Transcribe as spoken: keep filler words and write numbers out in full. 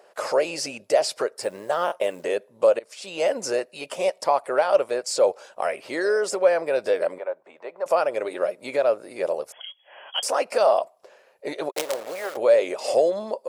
crazy desperate to not end it, but if she ends it, you can't talk her out of it. So, all right, here's the way I'm going to do it. I'm going to be dignified. I'm going to be right. You got to you got to live. It's like uh, in a weird way, home